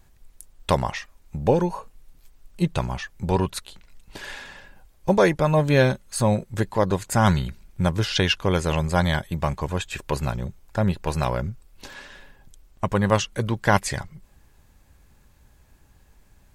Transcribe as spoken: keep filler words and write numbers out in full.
Tomasz Boruch i Tomasz Borucki. Obaj panowie są wykładowcami na Wyższej Szkole Zarządzania i Bankowości w Poznaniu. Tam ich poznałem. A ponieważ edukacja